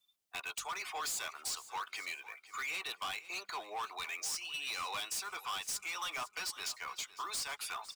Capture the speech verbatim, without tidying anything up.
and a twenty-four seven support community created by Inc award-winning C E O and certified scaling up business coach Bruce Eckfeldt.